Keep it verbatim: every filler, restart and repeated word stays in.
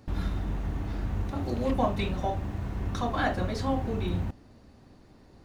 ถ้ากูพูดความจริงเขาเขาก็อาจจะไม่ชอบกูดี